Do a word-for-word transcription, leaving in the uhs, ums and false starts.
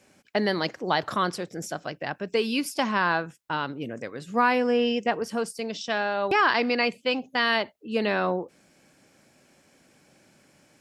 and then like live concerts and stuff like that. But they used to have, um, you know, there was Riley that was hosting a show. Yeah. I mean, I think that, you know,